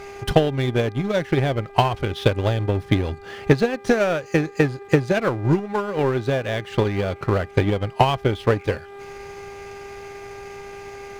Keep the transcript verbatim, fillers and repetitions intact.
told me that you actually have an office at Lambeau Field. Is that uh, is, is is that a rumor, or is that actually uh, correct that you have an office right there?